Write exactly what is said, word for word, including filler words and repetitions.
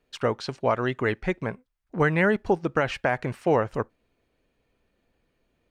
strokes of watery gray pigment. Where Neri pulled the brush back and forth or